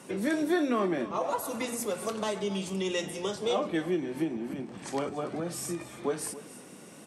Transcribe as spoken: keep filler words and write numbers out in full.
Viens, viens, non, mais. Ah, ouais, ce business, ouais, fond by demi-journée les dimanches, mais. Ah, ok, viens, viens, viens. Ouais, ouais, ouais, c'est. Ouais, c'est.